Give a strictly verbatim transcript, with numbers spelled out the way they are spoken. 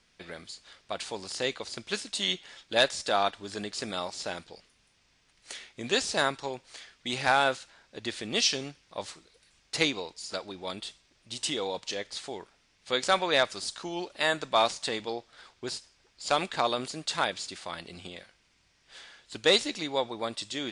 diagrams, but for the sake of simplicity, let's start with an X M L sample. In this sample, we have a definition of tables that we want D T O objects for. For example, we have the school and the bus table with some columns and types defined in here. So basically what we want to do